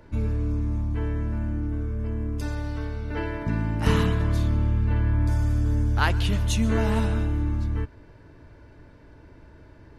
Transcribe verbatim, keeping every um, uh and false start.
Out, I kept you out.